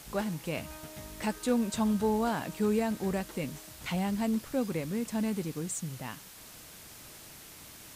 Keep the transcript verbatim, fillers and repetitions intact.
과 함께 각종 정보와 교양 오락 등 다양한 프로그램을 전해드리고 있습니다.